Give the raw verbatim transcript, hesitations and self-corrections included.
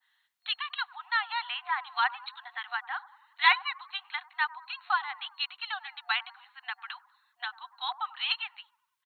టికెట్లు ఉన్నాయా లేదా అని వాదించుకున్న తర్వాత రైల్వే బుకింగ్ క్లర్క్ నా బుకింగ్ ఫారాన్ని కిటికీలో నుండి బయటకు విసిరినప్పుడు నాకు కోపం రేగింది.